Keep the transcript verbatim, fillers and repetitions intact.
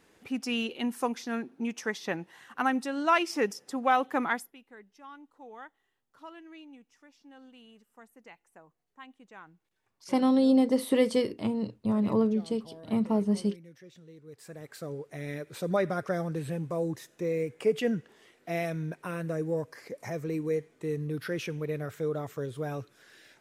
P D in functional nutrition. And I'm delighted to welcome our speaker, John Core, Culinary Nutritional Lead for Sodexo. Thank you, John. Sen onu yine de sürece en yani olabilecek en fazla şey. Nutrition lead with Sodexo. Uh, so my background is in both the kitchen um, and I work heavily with the nutrition within our food offer as well.